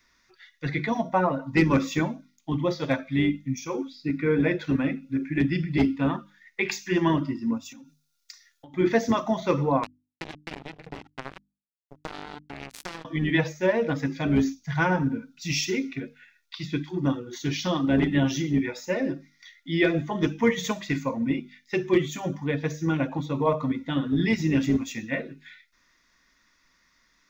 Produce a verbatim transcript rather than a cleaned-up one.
Parce que quand on parle d'émotion, on doit se rappeler une chose, c'est que l'être humain, depuis le début des temps, expérimente les émotions. On peut facilement concevoir universel dans cette fameuse trame psychique qui se trouve dans ce champ, dans l'énergie universelle. Il y a une forme de pollution qui s'est formée. Cette pollution, on pourrait facilement la concevoir comme étant les énergies émotionnelles.